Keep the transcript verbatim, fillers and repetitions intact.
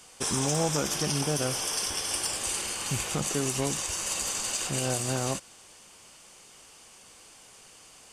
Getting more, but it's getting better. Okay, we'll go. Yeah, now.